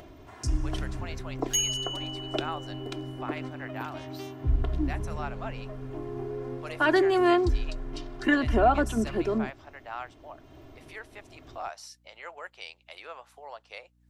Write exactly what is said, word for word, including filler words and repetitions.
which for twenty twenty-three is twenty-two thousand five hundred dollars. That's a lot of money. But if you're fifty, 그래도 대화가 좀 되던. If you're fifty plus and you're working and you have a four oh one k,